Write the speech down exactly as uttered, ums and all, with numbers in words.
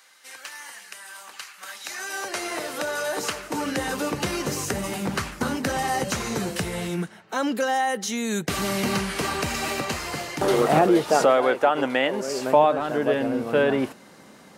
I'm glad you came. How do you start? So we've done the men's five hundred thirty.